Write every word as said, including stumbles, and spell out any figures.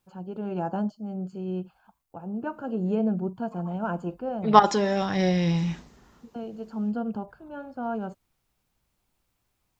자기를 야단치는지 완벽하게 이해는 못하잖아요, 아직은. 맞아요. 예. 근데 이제 점점 더 크면서